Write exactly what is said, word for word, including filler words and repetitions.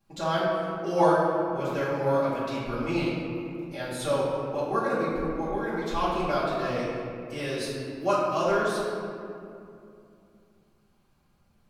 time, or was there more of a deeper meaning? And so what we're going to be what we're going to be talking about today is what others